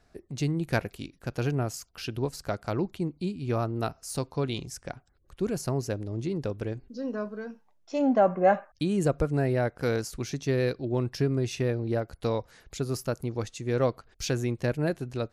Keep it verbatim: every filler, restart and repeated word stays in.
dziennikarki Katarzyna Skrzydłowska-Kalukin i Joanna Sokolińska, które są ze mną. Dzień dobry. Dzień dobry. Dzień dobry. I zapewne jak słyszycie, łączymy się jak to przez ostatni właściwie rok przez internet,